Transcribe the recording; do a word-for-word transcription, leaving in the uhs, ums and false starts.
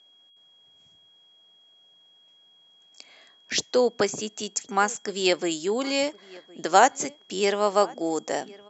что посетить в москве в июле двадцать первого года